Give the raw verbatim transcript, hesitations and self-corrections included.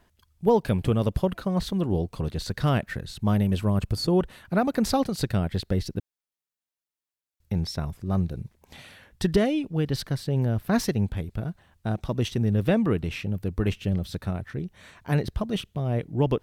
Welcome to another podcast from the Royal College of Psychiatrists. My name is Raj Pathord and I'm a consultant psychiatrist based at the in South London. Today we're discussing a fascinating paper uh, published in the November edition of the British Journal of Psychiatry, and it's published by Robert